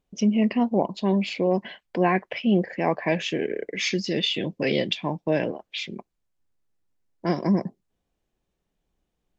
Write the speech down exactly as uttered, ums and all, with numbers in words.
今天看网上说，BLACKPINK 要开始世界巡回演唱会了，是吗？嗯嗯